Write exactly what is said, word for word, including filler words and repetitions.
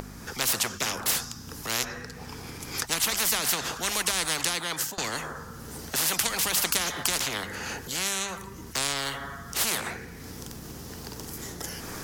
message about, right? Now check this out. So one more diagram, diagram four. This is important for us to get, get here. You are here.